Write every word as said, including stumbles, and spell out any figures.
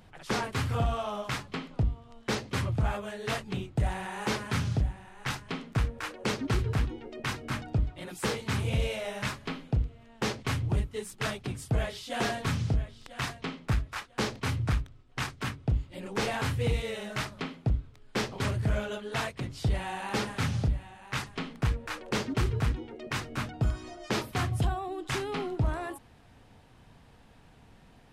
I tried to call, my pride wouldn't let me die. And I'm sitting here with this blank expression. And the way I feel, I wanna curl up like a child.